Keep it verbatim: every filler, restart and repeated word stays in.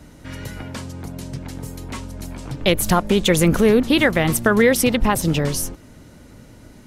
Its top features include heater vents for rear-seated passengers,